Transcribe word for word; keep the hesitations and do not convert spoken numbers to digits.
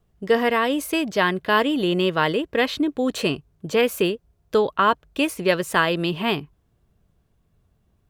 गहराई से जानकारी लेने वाले प्रश्न पूछें, जैसे तो आप किस व्यवसाय में हैं?